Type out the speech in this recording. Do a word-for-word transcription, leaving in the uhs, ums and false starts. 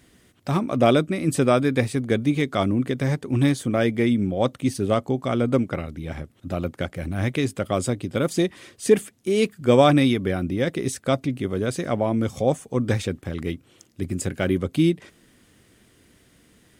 ताहम अदालत ने इंसदाद दहशतगर्दी के कानून के तहत उन्हें सुनाई गई मौत की सजा को कालअदम करार दिया है। अदालत का कहना है कि इस तकाजा की तरफ से सिर्फ एक गवाह ने यह बयान दिया कि इस कत्ल की वजह से अवाम में खौफ और दहशत फैल गई, लेकिन सरकारी वकील